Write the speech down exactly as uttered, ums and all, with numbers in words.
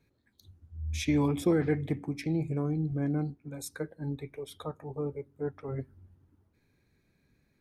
She also added the Puccini heroine Manon Lescaut and the Tosca to her repertoire.